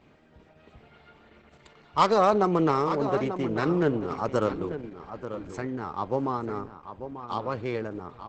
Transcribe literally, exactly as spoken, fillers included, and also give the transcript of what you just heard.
ಆಗ ನಮ್ಮನ್ನ ಒಂದು ರೀತಿ ನನ್ನನ್ನ ಅದರಲ್ಲೂ ಅದರಲ್ಲಿ ಸಣ್ಣ ಅವಮಾನ ಅವಮಾನ ಅವಹೇಳನ